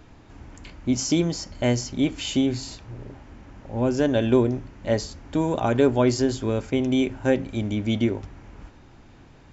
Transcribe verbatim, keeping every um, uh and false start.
IT seems as if she's wasn't alone as two other voices were faintly heard in the video